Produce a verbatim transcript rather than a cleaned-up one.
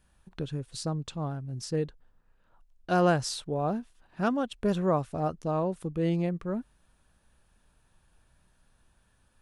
looked at her for some time, and said, "Alas, wife, how much better off art thou for being emperor?"